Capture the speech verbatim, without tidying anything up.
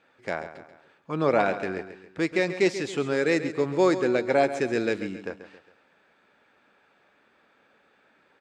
Onoratele, poiché anch'esse sono eredi con voi della grazia della vita.